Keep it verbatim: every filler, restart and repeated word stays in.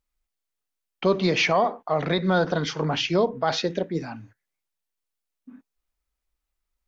Tot i això, el ritme de transformació va ser trepidant.